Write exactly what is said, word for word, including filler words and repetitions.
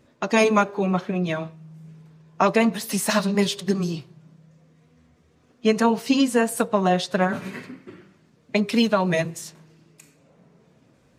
Alguém marcou uma reunião. Alguém precisava mesmo de mim. E então fiz essa palestra incrivelmente.